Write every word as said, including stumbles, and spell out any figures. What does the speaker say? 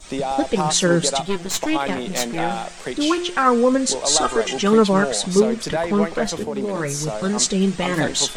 Clipping serves to give the street atmosphere to which our woman's suffrage Joan of Arc's moved to conquest and glory with unstained banners.